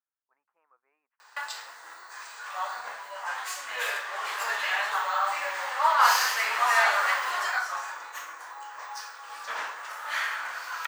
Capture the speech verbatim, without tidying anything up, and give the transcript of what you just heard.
when he came of age.